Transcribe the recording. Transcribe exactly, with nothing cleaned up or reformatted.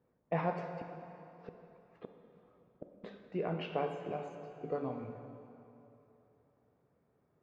Er hat die und die Anstaltslast übernommen.